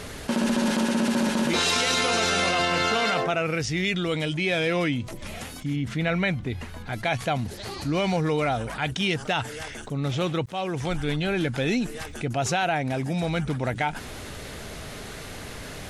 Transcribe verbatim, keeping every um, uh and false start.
Vistiéndome como las personas para recibirlo en el día de hoy. Y finalmente, acá estamos, lo hemos logrado. Aquí está con nosotros Pablo Fuentes, señores. Le pedí que pasara en algún momento por acá.